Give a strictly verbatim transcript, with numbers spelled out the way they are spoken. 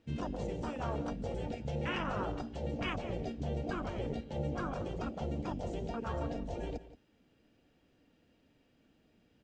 Como si fuera un ah, hace, mueve, mueve, como si fuera un